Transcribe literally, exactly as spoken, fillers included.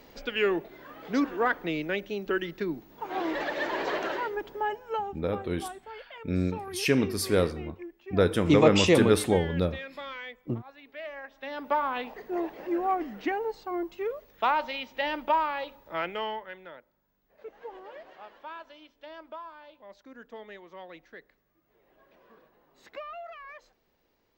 Rest of you, Knute Rockne, nineteen thirty-two. Да, то есть, с чем это связано? Да, Тём, и давай, может, тебе мы... слово, да. Scooter told me it was all a trick. Scooter!